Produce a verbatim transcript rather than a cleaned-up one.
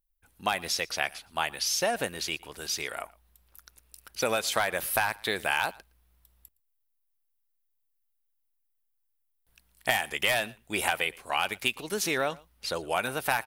Minus six x minus seven is equal to zero. So let's try to factor that. And again, we have a product equal to zero, so one of the factors